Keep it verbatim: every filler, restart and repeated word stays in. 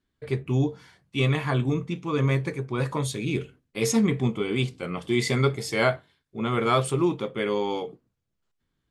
que tú tienes algún tipo de meta que puedes conseguir. Ese es mi punto de vista. No estoy diciendo que sea una verdad absoluta, pero